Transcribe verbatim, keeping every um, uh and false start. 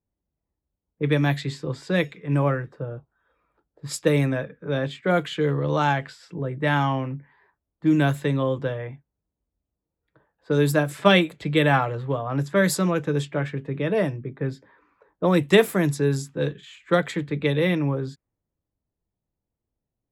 maybe I'm actually still sick in order to to stay in that that structure, relax, lay down, do nothing all day. So there's that fight to get out as well. And it's very similar to the structure to get in, because the only difference is the structure to get in was